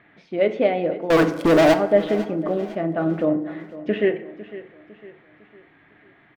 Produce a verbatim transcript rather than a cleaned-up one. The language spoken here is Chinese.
学签也过期了，然后在申请工签当中，就是就是就是就是